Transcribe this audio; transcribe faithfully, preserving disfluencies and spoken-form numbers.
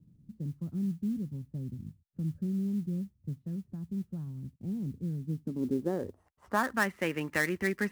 For unbeatable savings, from premium gifts to show-stopping flowers and irresistible desserts. Start by saving thirty-three percent